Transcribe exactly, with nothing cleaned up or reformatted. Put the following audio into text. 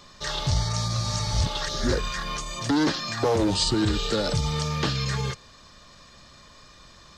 Yeah, Big Mo said that.